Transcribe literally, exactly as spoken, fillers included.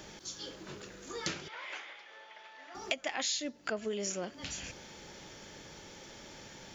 Это ошибка вылезла.